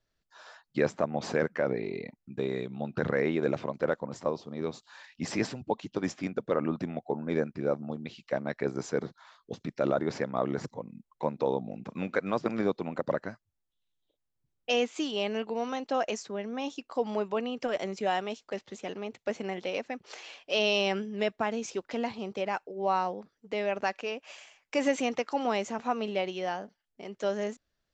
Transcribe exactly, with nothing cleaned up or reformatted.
Ya estamos cerca de, de Monterrey y de la frontera con Estados Unidos, y sí es un poquito distinto, pero al último con una identidad muy mexicana, que es de ser hospitalarios y amables con, con todo mundo. Nunca, ¿no has venido tú nunca para acá? Eh, sí, en algún momento estuve en México, muy bonito, en Ciudad de México, especialmente pues en el D F. Eh, me pareció que la gente era wow, de verdad que, que se siente como esa familiaridad. Entonces,